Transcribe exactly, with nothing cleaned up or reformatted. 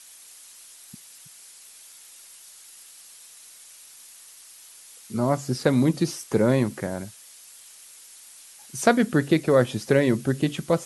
Nossa, isso é muito estranho, cara. Sabe por que que eu acho estranho? Porque, tipo